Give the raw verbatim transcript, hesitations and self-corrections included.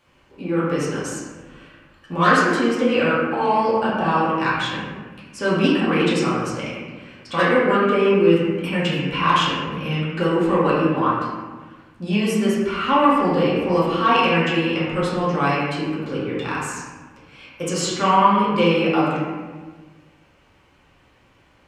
your business. Mars and Tuesday are all about action. So be courageous on this day. Start your workday with energy and passion and go for what you want. Use this powerful day full of high energy and personal drive to complete your tasks. It's a strong day of